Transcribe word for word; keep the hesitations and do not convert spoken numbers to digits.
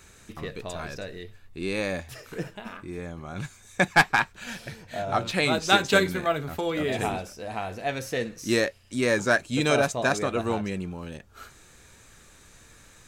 You I'm a bit parties, tired, don't you? Yeah, yeah, man. um, I've changed. That, that joke's been running for four I've, years. I've it has. It has. Ever since. Yeah, yeah, Zach. You know that's that's not the real had. me anymore, innit?